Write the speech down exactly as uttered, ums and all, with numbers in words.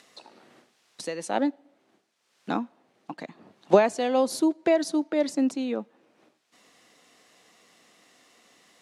¿Ustedes saben? ¿No? Ok. Voy a hacerlo súper, súper sencillo.